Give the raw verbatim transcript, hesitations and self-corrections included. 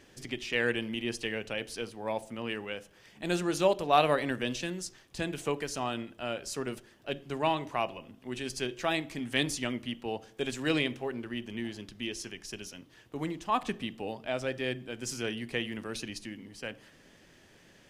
to get shared in media stereotypes, as we're all familiar with. And as a result, a lot of our interventions tend to focus on uh, sort of a, the wrong problem, which is to try and convince young people that it's really important to read the news and to be a civic citizen. But when you talk to people, as I did, uh, this is a U K university student who said,